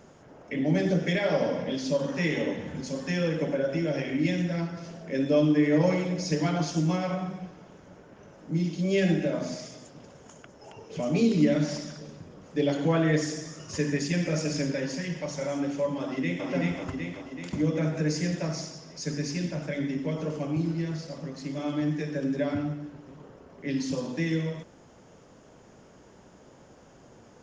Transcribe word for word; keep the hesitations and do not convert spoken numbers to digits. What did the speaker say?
el momento esperado, el sorteo, el sorteo de cooperativas de vivienda, en donde hoy se van a sumar mil quinientas familias, de las cuales setecientas sesenta y seis pasarán de forma directa, directa, directa, directa y otras setecientas treinta y cuatro familias aproximadamente tendrán el sorteo.